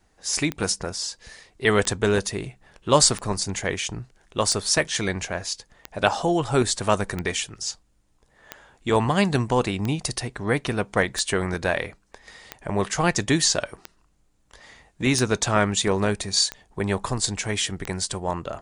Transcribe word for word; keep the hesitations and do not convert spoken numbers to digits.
sleeplessness, irritability, loss of concentration, loss of sexual interest, and a whole host of other conditions. Your mind and body need to take regular breaks during the day, and will try to do so. These are the times you'll notice when your concentration begins to wander.